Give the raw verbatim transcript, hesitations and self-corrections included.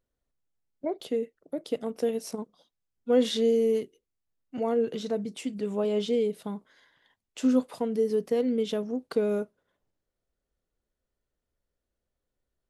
OK, OK, intéressant. Moi, j'ai moi, l j'ai l'habitude de voyager et enfin, toujours prendre des hôtels, mais j'avoue que